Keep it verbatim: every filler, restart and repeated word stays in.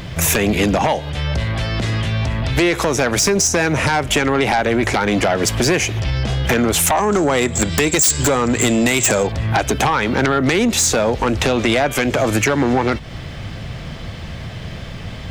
thing in the hull. Vehicles ever since then have generally had a reclining driver's position, and was far and away the biggest gun in NATO at the time, and remained so until the advent of the German one hundred